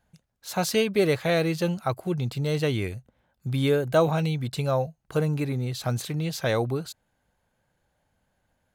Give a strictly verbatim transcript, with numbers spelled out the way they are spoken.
सासे बेरेखायारिजों आखु दिन्थिनाय जायो, बियो दावहानि बिथिङाव फोरोंगिरिनि सानस्रिनि सायावबो सोनारो।